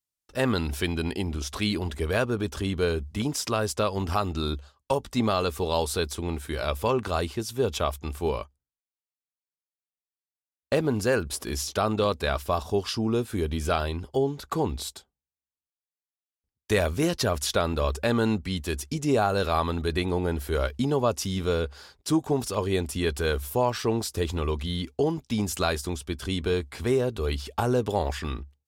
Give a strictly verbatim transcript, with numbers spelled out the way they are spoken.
Emmen finden Industrie- und Gewerbebetriebe, Dienstleister und Handel optimale Voraussetzungen für erfolgreiches Wirtschaften vor. Emmen selbst ist Standort der Fachhochschule für Design und Kunst. Der Wirtschaftsstandort Emmen bietet ideale Rahmenbedingungen für innovative, zukunftsorientierte Forschungs-, Technologie- und Dienstleistungsbetriebe quer durch alle Branchen.